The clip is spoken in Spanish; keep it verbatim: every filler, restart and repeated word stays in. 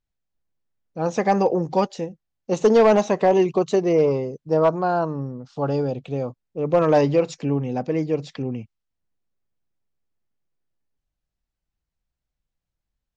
Están sacando un coche. Este año van a sacar el coche de, de Batman Forever, creo. Eh, bueno, la de George Clooney, la peli George Clooney.